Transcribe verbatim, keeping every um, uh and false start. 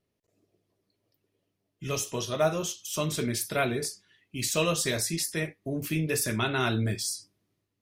Los posgrados son semestrales y solo se asiste un fin de semana al mes.